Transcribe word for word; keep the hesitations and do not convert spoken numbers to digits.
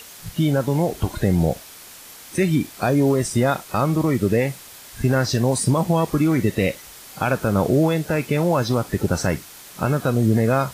T などの特典も。ぜひ iOS や Android でフィナンシェのスマホアプリを入れて新たな応援体験を味わってください。あなたの夢が